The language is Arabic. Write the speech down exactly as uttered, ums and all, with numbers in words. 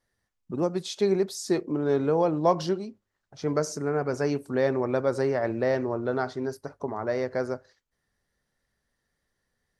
بتروح بتشتري لبس من اللي هو اللوكسجري، عشان بس اللي انا بزي فلان ولا بزي علان، ولا انا عشان الناس تحكم عليا كذا.